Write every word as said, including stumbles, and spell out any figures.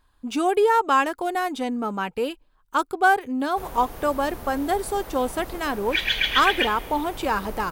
જોડિયા બાળકોના જન્મ માટે અકબર નવ ઓક્ટોબર પંદરસો ચોસઠના રોજ આગરા પહોંચ્યા હતા.